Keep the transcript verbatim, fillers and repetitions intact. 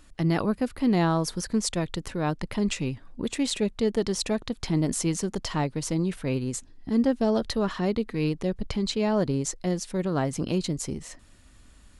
A network of canals was constructed throughout the country, which restricted the destructive tendencies of the Tigris and Euphrates and developed to a high degree their potentialities as fertilizing agencies.